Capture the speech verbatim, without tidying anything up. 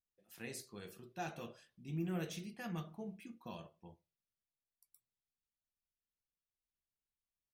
fresco e fruttato, di minore acidità ma con più corpo.